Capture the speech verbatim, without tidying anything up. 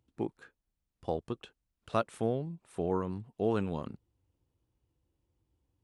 book, pulpit, platform, forum, all in one.